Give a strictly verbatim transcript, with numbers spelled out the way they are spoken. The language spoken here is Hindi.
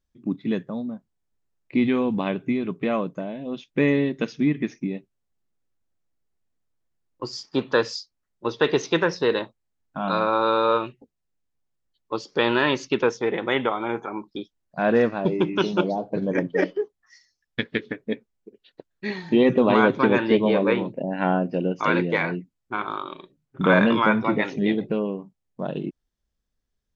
पूछ ही लेता हूँ मैं कि जो भारतीय रुपया होता है उस पे तस्वीर किसकी है। उसकी तस उस पे किसकी तस्वीर है? हाँ। अ, उस पे ना इसकी तस्वीर है भाई, डोनाल्ड ट्रंप की। अरे भाई तू मजाक करने लग गया। ये तो भाई बच्चे महात्मा बच्चे गांधी को की है मालूम भाई। होता है। हाँ चलो और सही है क्या। भाई। हाँ। अ, डोनाल्ड ट्रंप महात्मा की गांधी की है तस्वीर भाई। तो भाई